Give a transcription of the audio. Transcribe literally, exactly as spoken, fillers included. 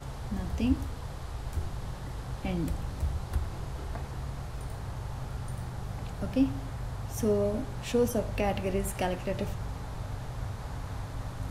nothing, end. Okay, so show subcategories calculative